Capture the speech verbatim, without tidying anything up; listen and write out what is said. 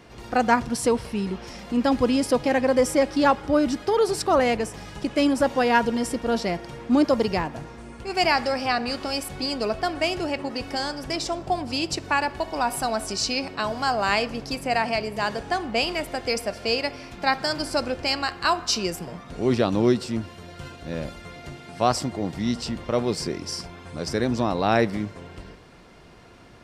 para dar para o seu filho. Então, por isso, eu quero agradecer aqui o apoio de todos os colegas que têm nos apoiado nesse projeto. Muito obrigada. E o vereador Reamilton Espíndola, também do Republicanos, deixou um convite para a população assistir a uma live que será realizada também nesta terça-feira, tratando sobre o tema autismo. Hoje à noite, é, faço um convite para vocês. Nós teremos uma live